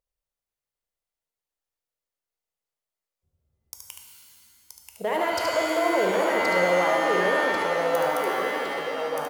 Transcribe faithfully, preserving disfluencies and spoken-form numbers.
Rana ta ɓullo mai nanata rawa, mai nanata rawa.